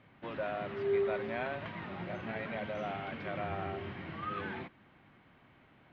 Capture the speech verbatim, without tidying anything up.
dan sekitarnya, karena ini adalah acara